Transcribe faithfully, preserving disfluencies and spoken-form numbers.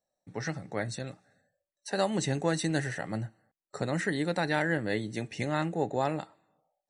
不是很关心了。蔡道目前关心的是什么呢？可能是一个大家认为已经平安过关了，